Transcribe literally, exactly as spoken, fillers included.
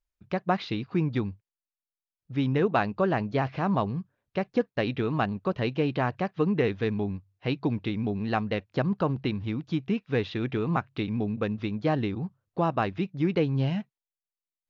Các bác sĩ khuyên dùng. Vì nếu bạn có làn da khá mỏng, các chất tẩy rửa mạnh có thể gây ra các vấn đề về mụn. Hãy cùng Trị Mụn làm đẹp chấm com tìm hiểu chi tiết về sữa rửa mặt trị mụn bệnh viện Da Liễu qua bài viết dưới đây nhé.